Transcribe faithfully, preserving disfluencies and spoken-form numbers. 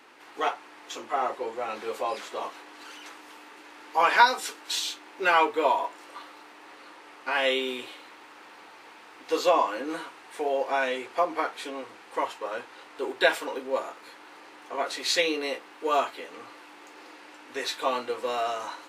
wrap some paracord around and do a folding stock. I have now got a design for a pump action crossbow that will definitely work. I've actually seen it working, this kind of uh,